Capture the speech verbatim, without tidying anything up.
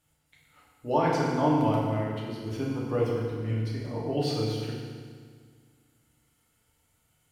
White and non-white marriages within the Brethren community are also strict.